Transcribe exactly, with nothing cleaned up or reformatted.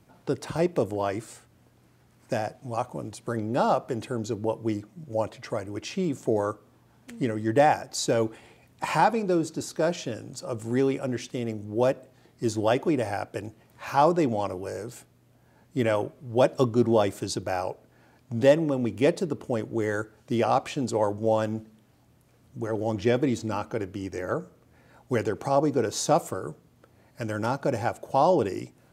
the type of life that Lachlan's bringing up in terms of what we want to try to achieve for, you know, your dad. So having those discussions of really understanding what is likely to happen, how they want to live, you know, what a good life is about. Then when we get to the point where the options are one, where longevity is not going to be there, where they're probably going to suffer and they're not going to have quality,